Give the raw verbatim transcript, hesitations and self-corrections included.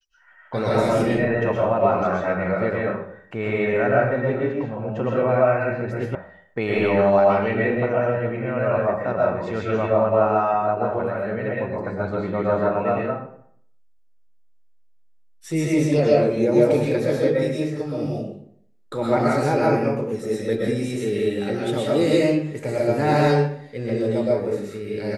Con lo cual tiene derecho a pagarla, o sea, me refiero que realmente el Betis como mucho lo que va a ganar es el prestigio, pero a nivel de para el año que viene no le va a afectar, porque sí o sí va a jugar la, la UEFA el año que viene, porque están clasificados ya para la Liga. Sí, sí, claro, digamos que en el caso del Betis es como, como más nacional, ¿no? Porque el Betis eh, ha luchado bien, está en la final, en la Liga pues eh,